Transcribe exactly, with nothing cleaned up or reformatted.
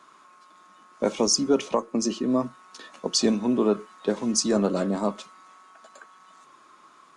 Bei Frau Siebert fragt man sich immer, ob sie ihren Hund oder der Hund sie an der Leine hat.